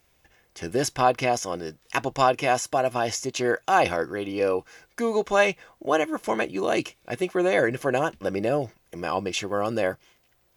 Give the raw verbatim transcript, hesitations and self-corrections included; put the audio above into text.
to this podcast on the Apple Podcast, Spotify, Stitcher, iHeartRadio, Google Play, whatever format you like. I think we're there. And if we're not, let me know. And I'll make sure we're on there.